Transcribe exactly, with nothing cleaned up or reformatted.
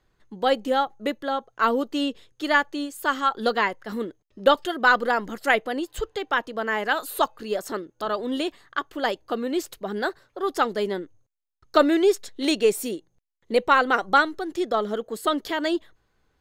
वैद्य, विप्लव, आहुति, किराती, शाह लगायतका हुन्। डाक्टर बाबुराम भट्टराई पनि छुट्टै पार्टी बनाएर सक्रिय छन्, तर उनले आफूलाई कम्युनिस्ट भन्न रुचाउँदैनन्। Communist legacy. नेपालमा वामपन्थी दलहरूको संख्या नै